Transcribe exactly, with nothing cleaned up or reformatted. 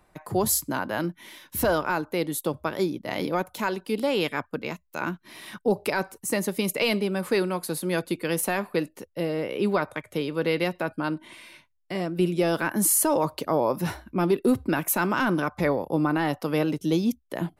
kostnaden för allt det du stoppar i dig och att kalkylera på detta. Och att sen så finns det en dimension också som jag tycker är särskilt eh, oattraktiv, och det är detta att man eh, vill göra en sak av, man vill uppmärksamma andra på om man äter väldigt lite.